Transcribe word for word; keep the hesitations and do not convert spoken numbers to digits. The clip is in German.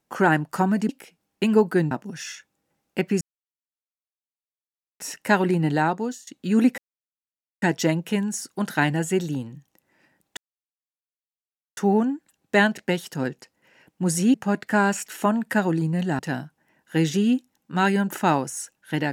Crime Comedy Ingo Günterbusch. Episode Caroline Labus, Julika Jenkins und Rainer Selin. Ton Bernd Bechtold. Musikpodcast von Caroline Latter. Regie Marion Pfaus. Redaktion